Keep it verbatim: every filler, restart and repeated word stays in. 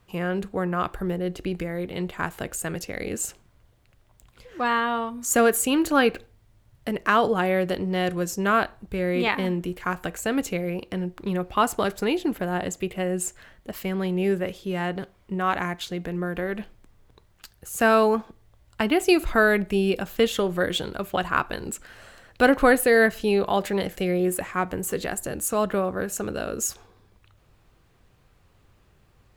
and were not permitted to be buried in Catholic cemeteries. Wow. So it seemed like an outlier that Ned was not buried yeah. in the Catholic cemetery. And, you know, possible explanation for that is because the family knew that he had not actually been murdered. So I guess you've heard the official version of what happened. But of course, there are a few alternate theories that have been suggested. So I'll go over some of those.